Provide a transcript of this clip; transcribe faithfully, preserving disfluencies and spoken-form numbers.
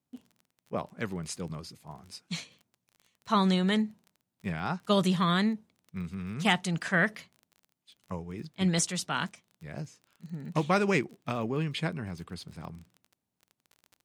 Well, everyone still knows the Fonz. Paul Newman. Yeah. Goldie Hawn. Mm-hmm. Captain Kirk. Always. And Mister Spock. Yes. Mm-hmm. Oh, by the way, uh, William Shatner has a Christmas album.